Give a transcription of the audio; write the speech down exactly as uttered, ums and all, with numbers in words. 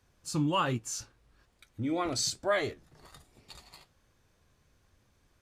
some lights. And you want to spray it.